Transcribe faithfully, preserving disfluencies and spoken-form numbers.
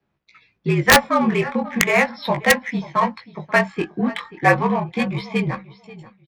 Les assemblées populaires sont impuissantes pour passer outre la volonté du Sénat.